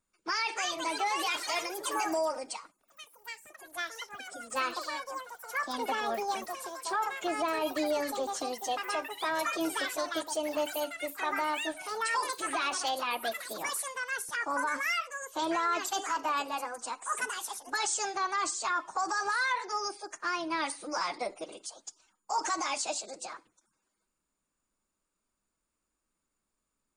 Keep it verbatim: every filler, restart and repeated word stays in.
Mart ayında gözyaşlarının içinde boğulacağım. Güzel. Kendi borcum. Çok güzel bir yıl geçirecek. Çok sakin, sükut içinde, sessiz, sabahsız. Çok güzel şeyler bekliyor. Kova, felaket haberler alacaksın. Başından aşağı kovalar dolusu kaynar sular dökülecek. O kadar şaşıracağım.